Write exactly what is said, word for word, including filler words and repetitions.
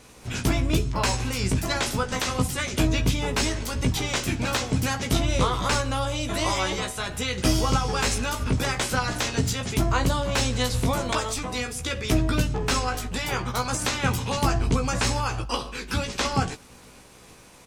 Beat me? Oh, please, that's what they gon' say. They can't get with the kid. No, not the kid. Uh-uh, no, he did. Oh, yes, I did. Well, I waxed up backsides in a jiffy. I know he ain't just front, but you damn skippy. Good God, damn, I'm a Sam hard with my squad. Uh, good God.